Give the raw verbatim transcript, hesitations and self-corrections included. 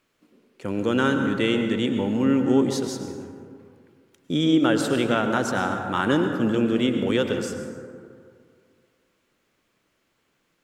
경건한 유대인들이 머물고 있었습니다. 이 말소리가 나자 많은 군중들이 모여들었습니다.